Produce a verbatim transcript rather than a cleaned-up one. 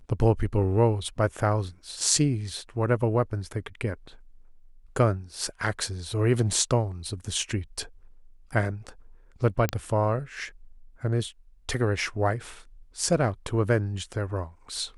The poor people rose by thousands, seized whatever weapons they could get, guns, axes, or even stones of the street, and, led by Defarge and his tiggerish wife, set out to avenge their wrongs.